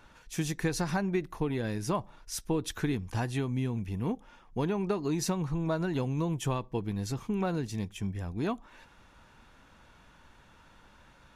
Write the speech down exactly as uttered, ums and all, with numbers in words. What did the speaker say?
주식회사 한빛코리아에서 스포츠 크림 다지오 미용 비누, 원영덕 의성 흑마늘 영농조합법인에서 흑마늘 진액 준비하고요.